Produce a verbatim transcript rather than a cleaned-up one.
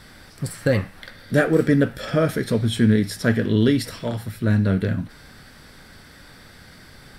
That's the thing. That would have been the perfect opportunity to take at least half of Lando down.